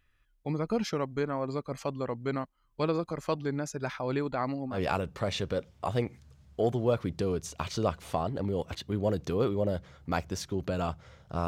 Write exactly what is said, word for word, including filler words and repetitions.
وما ذكرش ربنا ولا ذكر فضل ربنا ولا ذكر فضل الناس اللي حواليه ودعمهم. Maybe added pressure, but I think all the work we do, it's actually like fun, and we all actually, we want to do it. We want to make the school better. Uh,